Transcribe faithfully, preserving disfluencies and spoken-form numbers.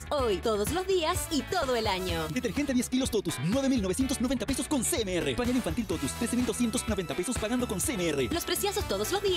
Hoy, todos los días y todo el año. Detergente diez kilos Totus, nueve mil novecientos noventa pesos con C M R. Pañal infantil Totus, trece mil doscientos noventa pesos pagando con C M R. Los preciosos todos los días.